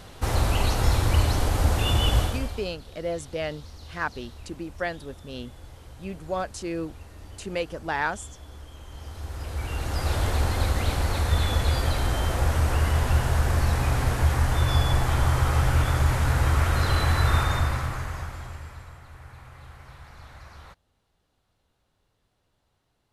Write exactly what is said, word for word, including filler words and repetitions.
You think it has been happy to be friends with me, you'd want to to make it last.